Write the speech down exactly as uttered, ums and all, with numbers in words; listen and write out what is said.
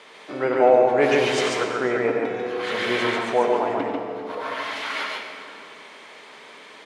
rid of all ridges that are created using the floor plane.